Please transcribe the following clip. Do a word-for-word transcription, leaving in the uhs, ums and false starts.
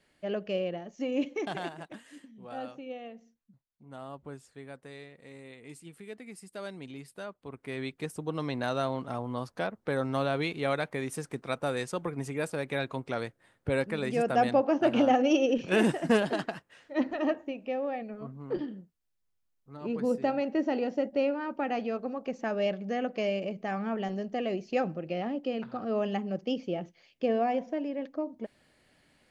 ya lo que era, sí. Wow. Así es. No, pues fíjate, eh, y sí, fíjate que sí estaba en mi lista porque vi que estuvo nominada a un, a un Oscar, pero no la vi. Y ahora que dices que trata de eso, porque ni siquiera sabía que era el Cónclave, pero es que le dices Yo también. tampoco hasta que la Ajá. vi. Así que bueno. Ujú. No, Y pues sí. justamente salió ese tema para yo como que saber de lo que estaban hablando en televisión, porque ay, que el, con- Ajá. o en las noticias, que vaya a salir el conclave.